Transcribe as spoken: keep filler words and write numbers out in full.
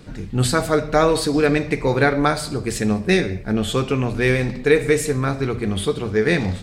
Nos ha faltado seguramente cobrar más lo que se nos debe. A nosotros nos deben tres veces más de lo que nosotros debemos.